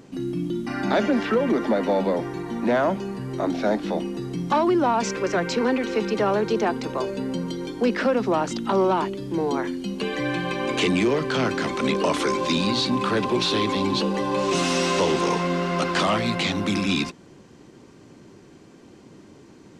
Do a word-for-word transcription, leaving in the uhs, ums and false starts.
I've been thrilled with my Volvo. Now, I'm thankful. All we lost was our two hundred fifty dollar deductible. We could have lost a lot more. Can your car company offer these incredible savings? Volvo, a car you can believe.